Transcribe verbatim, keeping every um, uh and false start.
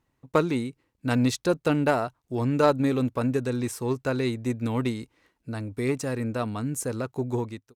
ಕಪ್ಪಲ್ಲಿ ನನ್ನಿಷ್ಟದ್ ತಂಡ ಒಂದಾದ್ಮೇಲೊಂದ್ ಪಂದ್ಯದಲ್ಲಿ ಸೋಲ್ತಲೇ ಇದ್ದಿದ್ ನೋಡಿ ನಂಗ್ ಬೇಜಾರಿಂದ ಮನ್ಸೆಲ್ಲ ಕುಗ್ಗ್ಹೋಗಿತ್ತು.